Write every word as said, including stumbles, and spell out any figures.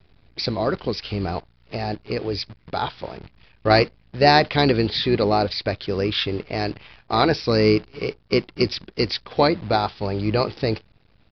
some articles came out, and it was baffling, right? That kind of ensued a lot of speculation, and honestly, it, it it's it's quite baffling. You don't think